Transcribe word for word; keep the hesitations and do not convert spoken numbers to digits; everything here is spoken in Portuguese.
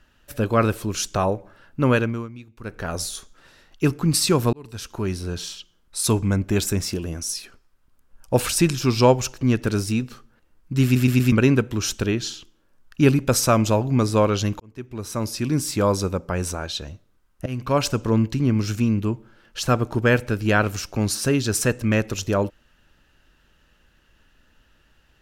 da guarda florestal não era meu amigo por acaso. Ele conhecia o valor das coisas, soube manter-se em silêncio. Ofereci-lhes os ovos que tinha trazido, dividi merenda pelos três e ali passámos algumas horas em contemplação silenciosa da paisagem. A encosta para onde tínhamos vindo estava coberta de árvores com seis a sete metros de altura.